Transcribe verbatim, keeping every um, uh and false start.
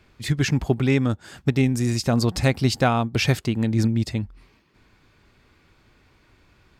die typischen Probleme, mit denen Sie sich dann so täglich da beschäftigen in diesem Meeting?